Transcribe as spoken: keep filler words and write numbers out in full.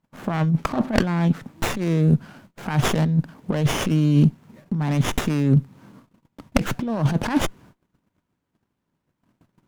from corporate life to fashion, where she managed to explore her passion.